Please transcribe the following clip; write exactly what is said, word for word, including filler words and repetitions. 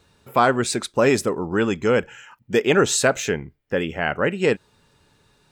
five or six plays that were really good. The interception that he had, right? He had